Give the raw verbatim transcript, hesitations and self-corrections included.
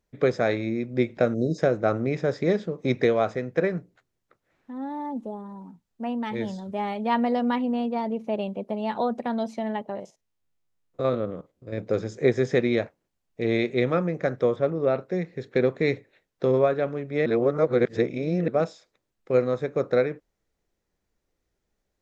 Pues ahí dictan misas, dan misas y eso, y te vas en tren. Ah, ya, me imagino, Es, ya, ya me lo imaginé ya diferente, tenía otra noción en la cabeza. no, no, no. Entonces, ese sería. Eh, Emma, me encantó saludarte. Espero que todo vaya muy bien. Le voy a ofrecer y vas podernos encontrar y